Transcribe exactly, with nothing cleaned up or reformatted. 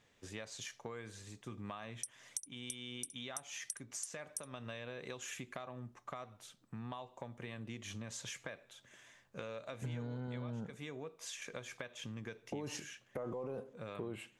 e essas coisas e tudo mais, e, e acho que de certa maneira eles ficaram um bocado mal compreendidos nesse aspecto. Uh, havia, hum. Eu acho que havia outros aspectos negativos. Pois, agora, uh, pois,